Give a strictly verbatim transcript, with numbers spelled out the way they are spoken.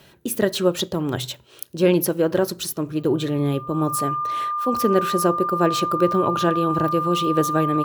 i straciła przytomność. Dzielnicowie od razu przystąpili do udzielenia jej pomocy. Funkcjonariusze zaopiekowali się kobietą, ogrzali ją w radiowozie i wezwali na